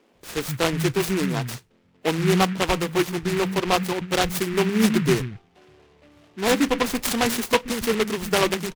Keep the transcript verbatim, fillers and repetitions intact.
Przestańcie to zmieniać. On nie ma prawa dowodzić mobilną formacją operacyjną nigdy. Najlepiej po prostu trzymaj się sto pięćdziesiąt metrów z dala od jakiejś